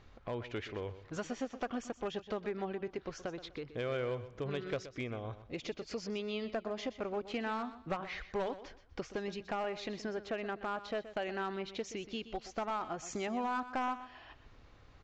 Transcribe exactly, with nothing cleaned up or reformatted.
A už to šlo. Zase se to takhle seplo, že to by mohly být ty postavičky. Jo, jo, to hnedka hmm. spíná. Ještě to, co zmíním, tak vaše prvotina, váš plot, to jste mi říkal, ještě než jsme začali natáčet, tady nám ještě svítí postava sněholáka.